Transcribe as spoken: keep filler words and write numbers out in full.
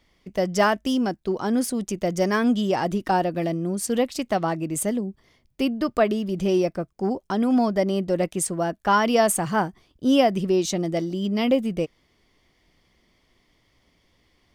ಅನುಸೂಚಿತ ಜಾತಿ ಮತ್ತು ಅನುಸೂಚಿತ ಜನಾಂಗೀಯ ಅಧಿಕಾರಗಳನ್ನು ಸುರಕ್ಷಿತವಾಗಿರಿಸಲು ತಿದ್ದುಪಡಿ ವಿಧೇಯಕಕ್ಕೂ ಅನುಮೋದನೆ ದೊರಕಿಸುವ ಕಾರ್ಯ ಸಹ ಈ ಅಧಿವೇಶನದಲ್ಲಿ ನಡೆದಿದೆ.